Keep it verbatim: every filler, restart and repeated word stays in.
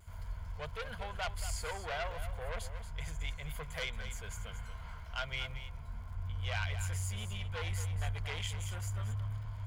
What didn't hold up so well, of course, is the infotainment system. I mean, yeah, it's a C D-based navigation system,